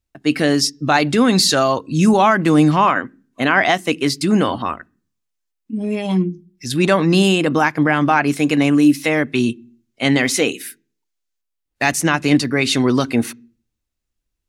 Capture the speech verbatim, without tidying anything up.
because by doing so, you are doing harm. And our ethic is do no harm. Because we don't need a black and brown body thinking they leave therapy and they're safe. That's not the integration we're looking for.